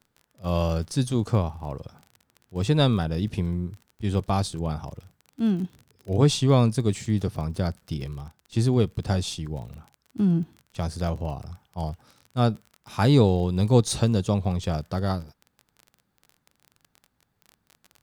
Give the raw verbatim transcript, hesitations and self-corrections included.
呃自住客好了，我现在买了一坪，比如说八十万好了，嗯，我会希望这个区域的房价跌吗？其实我也不太希望了，嗯，讲实在话了哦。那还有能够撑的状况下，大概